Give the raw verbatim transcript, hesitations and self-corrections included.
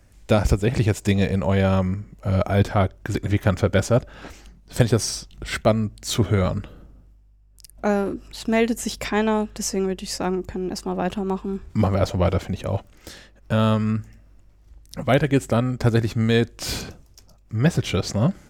da tatsächlich jetzt Dinge in eurem äh, Alltag signifikant verbessert. Fände ich das spannend zu hören. Äh, es meldet sich keiner, deswegen würde ich sagen, wir können erstmal weitermachen. Machen wir erstmal weiter, finde ich auch. Ähm, weiter geht's dann tatsächlich mit Messages, ne?